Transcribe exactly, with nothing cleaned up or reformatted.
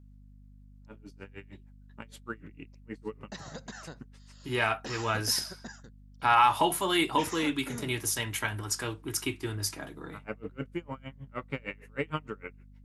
That was a nice freebie. At least it wasn't. Yeah, it was. Uh, hopefully, hopefully we continue with the same trend. Let's go. Let's keep doing this category. I have a good feeling. Okay, for eight hundred.